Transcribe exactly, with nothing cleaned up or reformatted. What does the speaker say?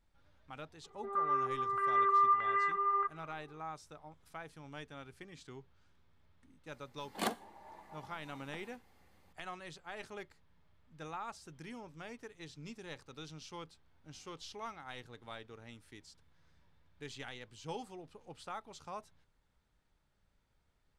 Maar dat is ook al een hele gevaarlijke situatie. En dan rij je de laatste vijftienhonderd meter naar de finish toe. Ja, dat loopt op. Dan ga je naar beneden. En dan is eigenlijk de laatste driehonderd meter is niet recht. Dat is een soort, een soort slang eigenlijk waar je doorheen fietst. Dus ja, je hebt zoveel op obstakels gehad.